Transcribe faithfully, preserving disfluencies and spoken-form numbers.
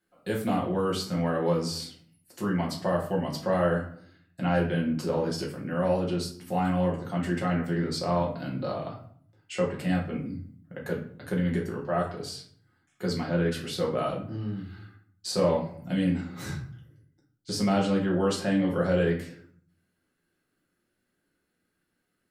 if not worse than where I was three months prior, four months prior. And I had been to all these different neurologists, flying all over the country trying to figure this out, and uh, show up to camp and I could I couldn't even get through a practice because my headaches were so bad. Mm. So I mean, just imagine like your worst hangover headache.